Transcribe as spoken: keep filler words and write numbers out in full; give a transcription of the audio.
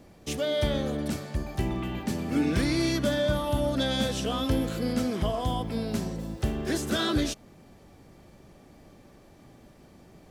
Schwert, Liebe ohne Schranken haben, ist dran nicht.